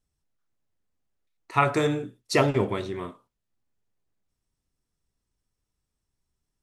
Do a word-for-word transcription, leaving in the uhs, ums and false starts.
它跟姜有关系吗？